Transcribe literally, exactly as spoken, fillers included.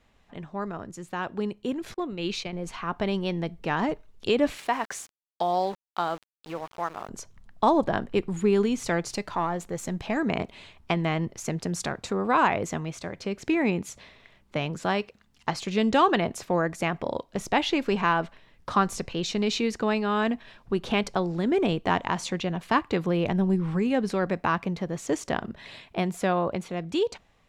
and hormones is that when inflammation is happening in the gut, it affects all of your hormones, all of them. It really starts to cause this impairment, and then symptoms start to arise, and we start to experience things like estrogen dominance, for example. Especially if we have constipation issues going on, we can't eliminate that estrogen effectively, and then we reabsorb it back into the system. And so instead of detox,